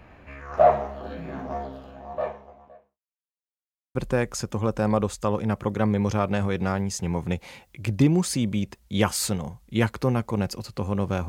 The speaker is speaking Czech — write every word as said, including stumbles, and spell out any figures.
Čtvrtek se tohle téma dostalo i na program mimořádného jednání sněmovny. Kdy musí být jasno, jak to nakonec od toho nového